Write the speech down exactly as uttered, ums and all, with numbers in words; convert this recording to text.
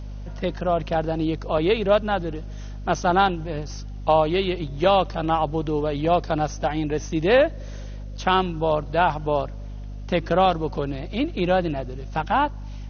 تکرار کردن یک آیه ایراد نداره. مثلا به آیه ایاک نعبد و ایاک نستعین رسیده چند بار ده بار تکرار بکنه، این ایرادی نداره. فقط